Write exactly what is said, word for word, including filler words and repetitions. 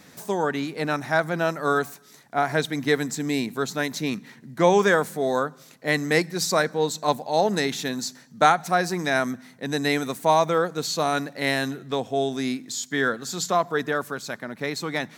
Authority and on heaven and on earth uh, has been given to me. Verse nineteen, go therefore and make disciples of all nations, baptizing them in the name of the Father, the Son, and the Holy Spirit. Let's just stop right there for a second, okay? So again,